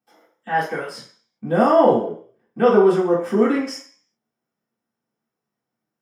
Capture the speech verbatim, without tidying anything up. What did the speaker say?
Astros. No. No, there was a recruiting